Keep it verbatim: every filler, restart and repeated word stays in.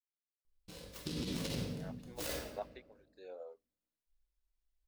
Et rapidement, ça m'a marqué quand j'étais euh,